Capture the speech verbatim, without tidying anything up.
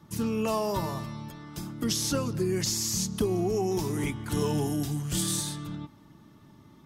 The law, or so their story goes.